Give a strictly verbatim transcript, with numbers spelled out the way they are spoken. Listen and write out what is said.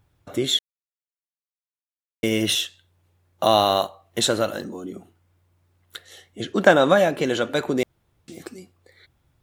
is, és, a, és az aranyborjú. És utána a vajákél és a pekudé ismétli.